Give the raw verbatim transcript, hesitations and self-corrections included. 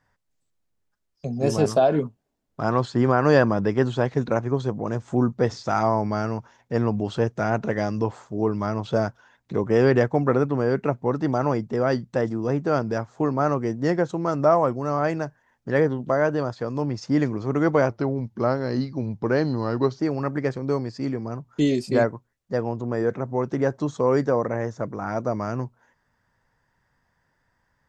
Es Sí, mano. necesario. Mano, sí, mano, y además de que tú sabes que el tráfico se pone full pesado, mano, en los buses están atracando full, mano, o sea, creo que deberías comprarte tu medio de transporte y, mano, ahí te va, te ayudas y te bandeas full, mano, que tienes que hacer un mandado o alguna vaina, mira que tú pagas demasiado en domicilio, incluso creo que pagaste un plan ahí con un premio o algo así, en una aplicación de domicilio, mano, Sí, ya, sí. co- ya con tu medio de transporte irías tú solo y te ahorras esa plata, mano.